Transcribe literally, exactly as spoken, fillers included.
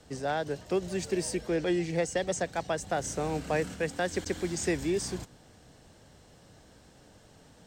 Todos os triciclos eles recebem essa capacitação para prestar esse tipo de serviço.